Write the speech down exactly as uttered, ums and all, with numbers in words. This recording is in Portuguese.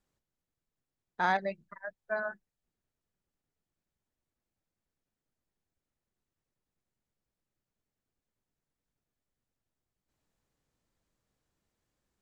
Ah, lá em casa.